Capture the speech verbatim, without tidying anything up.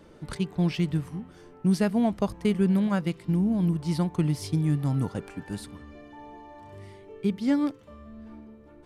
ont pris congé de vous, nous avons emporté le nom avec nous en nous disant que le cygne n'en aurait plus besoin. Eh bien,